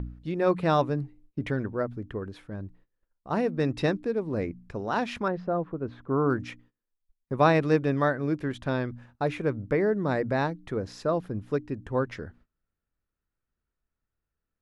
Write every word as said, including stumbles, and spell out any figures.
You know, Calvin, he turned abruptly toward his friend, I have been tempted of late to lash myself with a scourge. If I had lived in Martin Luther's time, I should have bared my back to a self-inflicted torture.